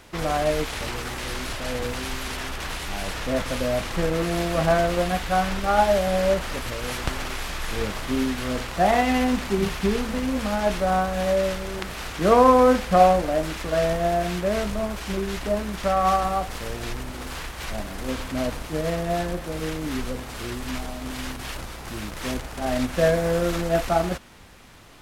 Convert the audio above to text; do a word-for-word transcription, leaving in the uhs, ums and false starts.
like I step there to her in a kind I escapade. If she would fancy to be my bride, you're tall and slender, both neat and proper, and I wish not really would be mine. She said, I'm sure if I'm a